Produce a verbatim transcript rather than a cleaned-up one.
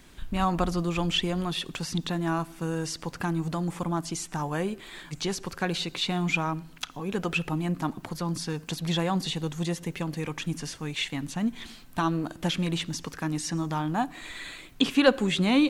Miałam bardzo dużą przyjemność uczestniczenia w spotkaniu w Domu Formacji Stałej, gdzie spotkali się księża, o ile dobrze pamiętam, obchodzący czy zbliżający się do dwudziestej piątej rocznicy swoich święceń. Tam też mieliśmy spotkanie synodalne. I chwilę później